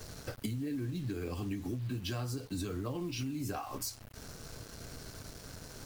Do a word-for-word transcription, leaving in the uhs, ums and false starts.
Il est le leader du groupe de jazz The Lounge Lizards.